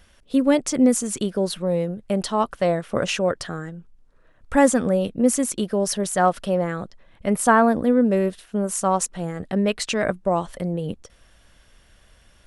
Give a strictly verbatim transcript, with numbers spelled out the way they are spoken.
He went to Missus Eagles' room and talked there for a short time. Presently, Missus Eagles herself came out and silently removed from the saucepan a mixture of broth and meat.